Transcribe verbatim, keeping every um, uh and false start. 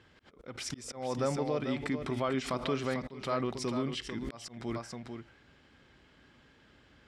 a perseguição ao Dumbledore, ao Dumbledore e que por vários fatores vai encontrar outros alunos que passam por... Passam por